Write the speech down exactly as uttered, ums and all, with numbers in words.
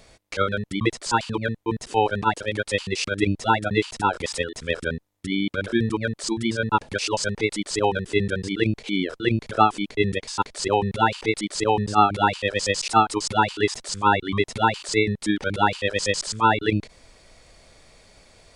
können die Mitzeichnungen und Vorbeiträge technisch bedingt leider nicht dargestellt werden. Die Begründungen zu diesen abgeschlossenen Petitionen finden Sie Link hier. Link Grafikindex Aktion gleich Petition Sa gleich R S S Status gleich List zwei Limit gleich zehn Typen gleich R S S zwei Link.